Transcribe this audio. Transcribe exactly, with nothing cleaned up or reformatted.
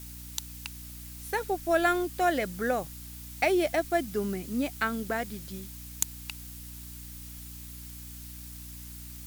Seƒoƒo la ŋutɔ le blɔ eye eƒe dome nye aŋgbaɖiɖi.